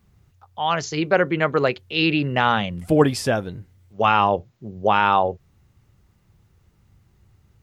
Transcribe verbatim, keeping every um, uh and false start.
Honestly, he better be number like eighty-nine. forty-seven. Wow. Wow.